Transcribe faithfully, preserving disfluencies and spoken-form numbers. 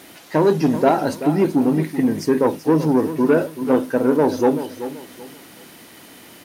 Cal adjuntar estudi econòmic financer del cost d'obertura del carrer dels Ous.